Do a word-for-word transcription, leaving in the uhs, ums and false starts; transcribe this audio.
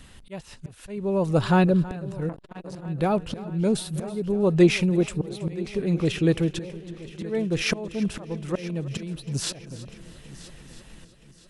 Yet the fable of the Higham Panther is undoubtedly the most valuable addition which was made to English literature during the short and troubled reign of James the Second.